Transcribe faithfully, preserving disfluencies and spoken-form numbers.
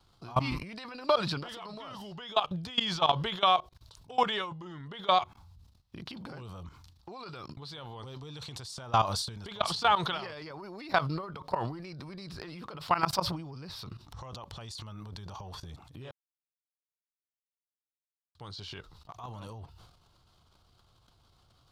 Um, you, you didn't even acknowledge them. Big up Google, worse. Big up Deezer, big up Audio Boom, big up. You keep going. All of them. All of them. What's the other one? We're, we're looking to sell out as soon as Big possible. Up SoundCloud. Yeah, yeah. We, we have no decorum. We need, we need. You've got to finance us. We will listen. Product placement. We'll do the whole thing. Yeah. Sponsorship. I, I want it all.